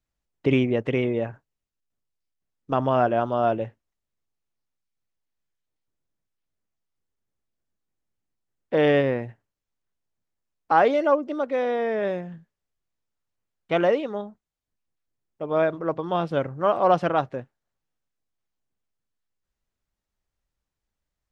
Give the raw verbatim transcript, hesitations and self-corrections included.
Trivia, trivia. Vamos a darle, vamos a darle. Eh, ahí en la última que, que le dimos, lo, pode- lo podemos hacer. ¿No? ¿O la cerraste?